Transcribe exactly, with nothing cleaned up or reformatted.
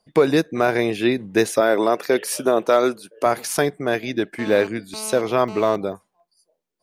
Hippolyte Maringer dessert l'entrée occidentale du parc Sainte-Marie depuis la rue du Sergent-Blandan.